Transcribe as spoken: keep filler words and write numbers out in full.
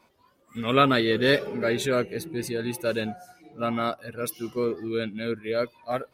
Nolanahi ere, gaixoak espezialistaren lana erraztuko duen neurriak har